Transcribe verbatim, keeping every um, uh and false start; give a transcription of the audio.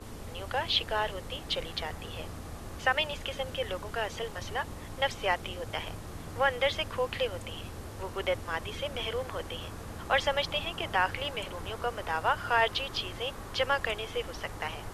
کا شکار ہوتی چلی جاتی ہے۔ سامعین، اس قسم کے لوگوں کا اصل مسئلہ نفسیاتی ہوتا ہے۔ وہ اندر سے کھوکھلے ہوتے ہیں، وہ قدرت مادی سے محروم ہوتے ہیں اور سمجھتے ہیں کہ داخلی محرومیوں کا مداوع خارجی چیزیں جمع کرنے سے ہو سکتا ہے۔